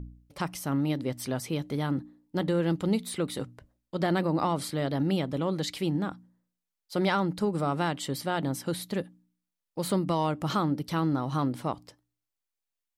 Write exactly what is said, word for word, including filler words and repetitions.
Tacksam medvetslöshet igen när dörren på nytt slogs upp och denna gång avslöjade en medelålders kvinna som jag antog var värdshusvärdens hustru och som bar på handkanna och handfat.